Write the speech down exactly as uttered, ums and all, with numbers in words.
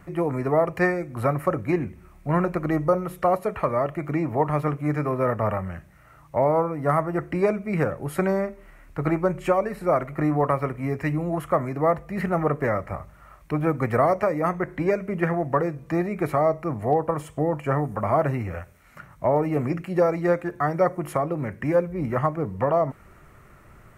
जो उम्मीदवार थे गजनफर गिल, उन्होंने तकरीबन सतासठ हज़ार के करीब वोट हासिल किए थे दो हज़ार अठारह में। और यहाँ पे जो टी एल पी है उसने तकरीबन चालीस हज़ार के करीब वोट हासिल किए थे, यूँ उसका उम्मीदवार तीसरे नंबर पे आया था। तो जो गुजरात है यहाँ पे टी एल पी जो है वो बड़े तेज़ी के साथ वोट और सपोर्ट जो है वो बढ़ा रही है और ये उम्मीद की जा रही है कि आइंदा कुछ सालों में टी एल पी यहाँ पे बड़ा